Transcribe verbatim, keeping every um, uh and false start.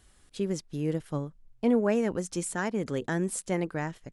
She was beautiful, in a way that was decidedly unstenographic.